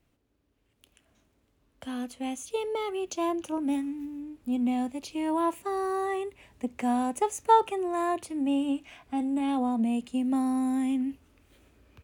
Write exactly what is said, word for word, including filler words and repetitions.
God rest ye merry gentlemen, you know that you are fine. The gods have spoken loud to me, and now I'll make you mine.